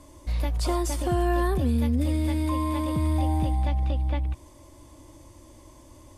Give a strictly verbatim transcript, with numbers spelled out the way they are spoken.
Just for a minute.